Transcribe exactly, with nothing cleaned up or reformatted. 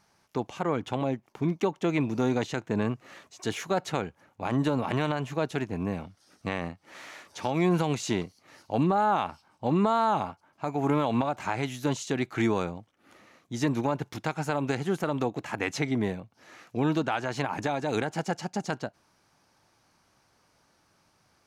또 팔월 정말 본격적인 무더위가 시작되는 진짜 휴가철, 완전 완연한 휴가철이 됐네요. 예. 정윤성 씨, 엄마, 엄마 하고 부르면 엄마가 다 해주던 시절이 그리워요. 이젠 누구한테 부탁할 사람도 해줄 사람도 없고 다 내 책임이에요. 오늘도 나 자신 아자아자 으라차차차차차차.